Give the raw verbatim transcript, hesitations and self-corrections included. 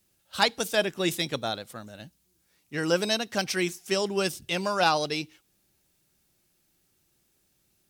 Hypothetically, think about it for a minute. You're living in a country filled with immorality.